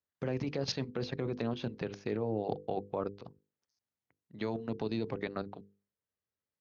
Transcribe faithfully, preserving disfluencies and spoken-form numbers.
Prácticas empresa creo que tenemos en tercero o, o cuarto. Yo aún no he podido porque no he, com-